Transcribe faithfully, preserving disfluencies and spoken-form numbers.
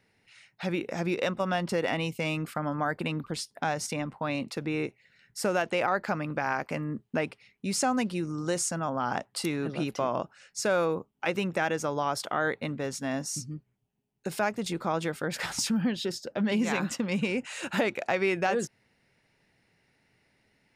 Have you have you implemented anything from a marketing uh, standpoint to be so that they are coming back? And like, you sound like you listen a lot to I people. To. So I think that is a lost art in business. Mm-hmm. The fact that you called your first customer is just amazing yeah. to me. Like, I mean, that's